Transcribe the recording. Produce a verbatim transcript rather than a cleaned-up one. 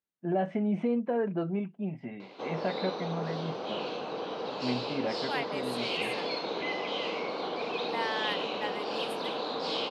La Cenicienta del dos mil quince, esa creo que no la he visto. Mentira, creo que ¿Cuál sí la he es visto. esa? ¿La, la de Disney?